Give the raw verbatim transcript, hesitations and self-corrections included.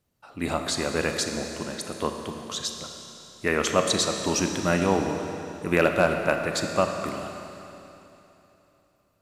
lihaksi ja vereksi muuttuneista tottumuksista. Ja jos lapsi sattuu syttymään jouluna ja vielä päälle päätteeksi pappilaan,